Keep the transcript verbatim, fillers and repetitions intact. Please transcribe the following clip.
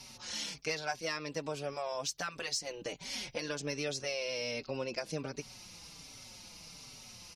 que desgraciadamente pues vemos tan presente en los medios de comunicación prácticamente